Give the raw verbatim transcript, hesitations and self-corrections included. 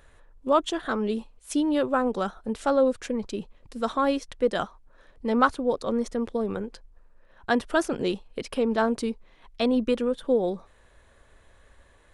Roger Hamley, Senior Wrangler and Fellow of Trinity, to the highest bidder, no matter what honest employment, and presently it came down to any bidder at all.